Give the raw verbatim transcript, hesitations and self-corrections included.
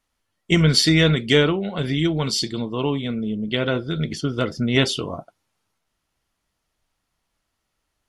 Imensi aneggaru d yiwen seg ineḍruyen yemgaraden deg tudert n Yasuɛ.